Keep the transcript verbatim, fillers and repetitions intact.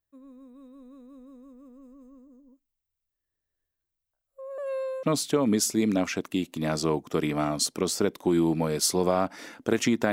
Myslím na všetkých kňazov, ktorí vám sprostredkujú moje slová, prečítajme